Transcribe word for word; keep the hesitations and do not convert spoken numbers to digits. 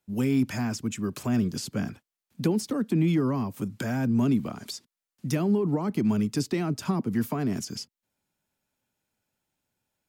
way past what you were planning to spend. Don't start the new year off with bad money vibes. Download Rocket Money to stay on top of your finances.